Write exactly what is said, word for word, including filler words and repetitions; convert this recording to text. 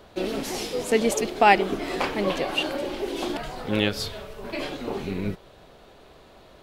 Задействовать парень, а не девушка. Нет.